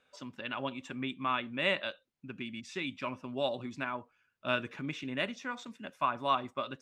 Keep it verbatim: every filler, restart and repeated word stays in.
something, I want you to meet my mate at the B B C, Jonathan Wall, who's now uh, the commissioning editor or something at Five Live. But at the